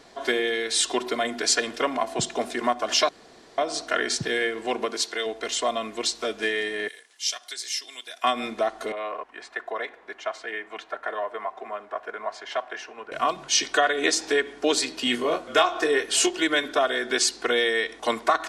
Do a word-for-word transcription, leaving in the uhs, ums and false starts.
Pe scurt înainte să intrăm, a fost confirmat al șaselea caz, care este vorba despre o persoană în vârstă de șaptezeci și unu de ani, dacă este corect, deci asta e vârsta care o avem acum în datele noastre, șaptezeci și unu de ani, și care este pozitivă. Date suplimentare despre contacte